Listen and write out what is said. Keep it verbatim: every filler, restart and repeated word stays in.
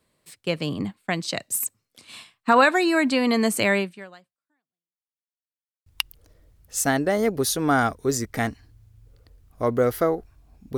giving friendships. However you are doing in this area of your life. Sandanya busuma ozikan. Obrafo